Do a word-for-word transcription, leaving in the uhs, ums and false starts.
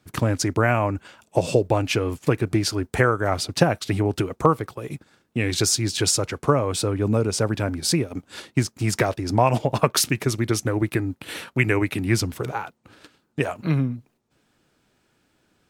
Clancy Brown a whole bunch of like a basically paragraphs of text, and he will do it perfectly. You know, he's just he's just such a pro. So you'll notice every time you see him, he's he's got these monologues because we just know we can we know we can use him for that. Yeah. Mm-hmm.